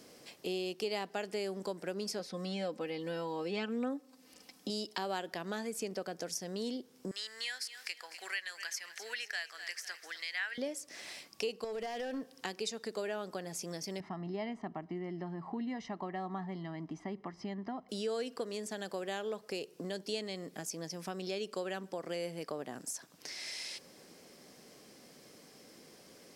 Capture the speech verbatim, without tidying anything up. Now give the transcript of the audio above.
eh, que era parte de un compromiso asumido por el nuevo gobierno y abarca más de ciento catorce mil niños que concurren a educación pública de contextos vulnerables, que cobraron, aquellos que cobraban con asignaciones familiares a partir del dos de julio, ya ha cobrado más del noventa y seis por ciento, y hoy comienzan a cobrar los que no tienen asignación familiar y cobran por redes de cobranza.